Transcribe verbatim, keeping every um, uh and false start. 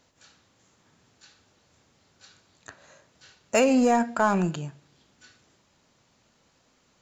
эйя канги